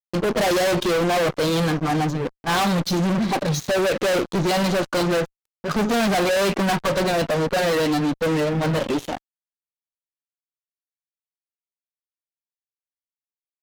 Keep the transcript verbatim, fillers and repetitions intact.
siempre traía de que una botella en las manos y me daba muchísima risa de que hicieran esas cosas. Justo me salió de que una foto que me tomé con el enanito me dio un montón de risa.